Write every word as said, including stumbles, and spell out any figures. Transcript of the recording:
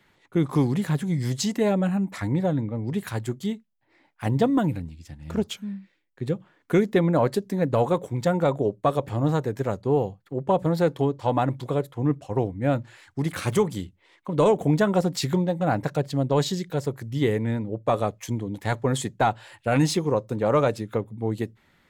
그, 그 우리 가족이 유지돼야만 하는 당이라는 건 우리 가족이 안전망이라는 얘기잖아요. 그렇죠. 음. 그죠? 그렇기 때문에 어쨌든 너가 공장 가고 오빠가 변호사 되더라도 오빠가 변호사에 더, 더 많은 부가가치 돈을 벌어오면 우리 가족이 그럼 너 공장 가서 지금 된 건 안타깝지만 너 시집 가서 그 네 애는 오빠가 준 돈으로 대학 보낼 수 있다라는 식으로 어떤 여러 가지 그러니까 뭐 이게